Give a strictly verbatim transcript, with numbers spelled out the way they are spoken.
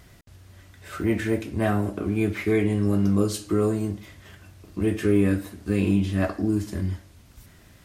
Friedrich now reappeared in one of the most brilliant victory of the age at Leuthen.